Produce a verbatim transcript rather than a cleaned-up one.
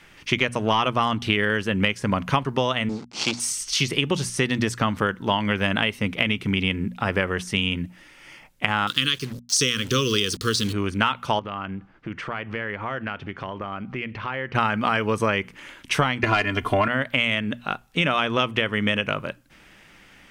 She gets a lot of volunteers and makes them uncomfortable, and she's she's able to sit in discomfort longer than I think any comedian I've ever seen. Uh, and I can say anecdotally, as a person who was not called on, who tried very hard not to be called on, the entire time I was like trying to hide in the corner, and uh, you know, I loved every minute of it.